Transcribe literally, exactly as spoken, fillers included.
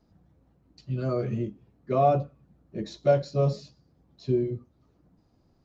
You know, he God expects us to